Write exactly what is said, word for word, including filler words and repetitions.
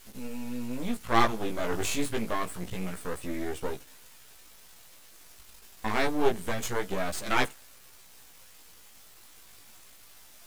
Mm, you've probably met her, but she's been gone from Kingman for a few years, but I would venture a guess, and I've